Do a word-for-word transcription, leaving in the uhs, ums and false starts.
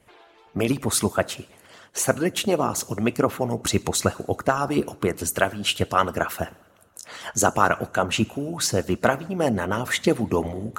Milí posluchači, srdečně vás od mikrofonu při poslechu Oktávy opět zdraví Štěpán Grafe. Za pár okamžiků se vypravíme na návštěvu domů,